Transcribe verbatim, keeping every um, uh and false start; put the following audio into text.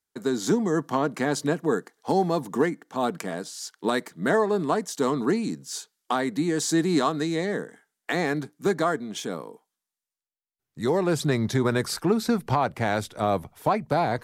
The Zoomer Podcast Network, home of great podcasts like Marilyn Lightstone Reads, Idea City on the Air, and The Garden Show. You're listening to an exclusive podcast of Fight Back